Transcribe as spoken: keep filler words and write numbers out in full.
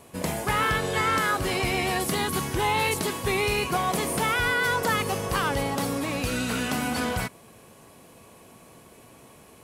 Right now, this is the place to be, 'cause it sounds like a party to me.